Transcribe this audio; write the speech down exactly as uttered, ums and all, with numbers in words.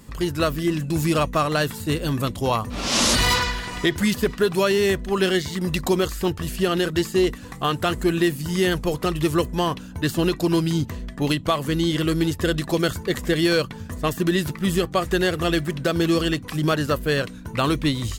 Prise de la ville d'Ouvira par l'A F C M vingt-trois. Et puis ces plaidoyers pour le régime du commerce simplifié en R D C en tant que levier important du développement de son économie. Pour y parvenir, le ministère du Commerce extérieur sensibilise plusieurs partenaires dans le but d'améliorer le climat des affaires dans le pays.